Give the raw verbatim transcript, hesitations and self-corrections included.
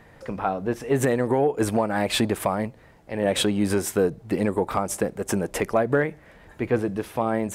Compile. This is integral is one I actually define, and it actually uses the, the integral constant that's in the tick library, because it defines